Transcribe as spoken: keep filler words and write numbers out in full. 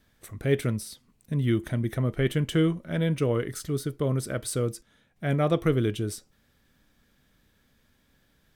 from patrons. And you can become a patron too and enjoy exclusive bonus episodes and other privileges.